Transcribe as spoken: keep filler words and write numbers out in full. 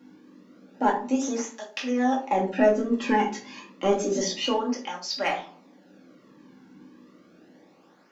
But this is a clear and present threat, as it is shown elsewhere.